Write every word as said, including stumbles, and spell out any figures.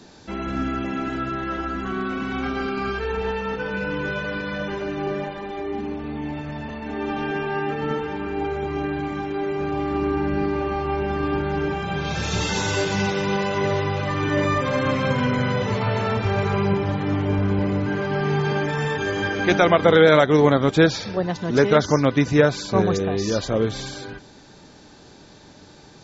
¿Qué tal, Marta Rivera de la Cruz? Buenas noches. Buenas noches. Letras con noticias. ¿Cómo eh, estás? Ya sabes